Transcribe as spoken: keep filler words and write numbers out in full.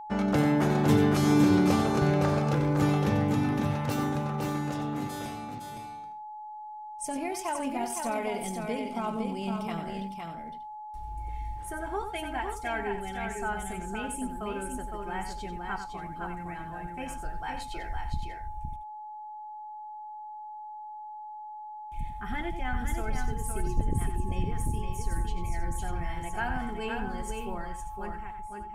So here's how we got started and the big problem we encountered. So the whole thing got started when I saw some amazing photos of the Glass Gym popcorn going around on Facebook last year. I hunted down the source of the seeds, and that's Native Seed Search in Arizona, and I got on the waiting list for one pack.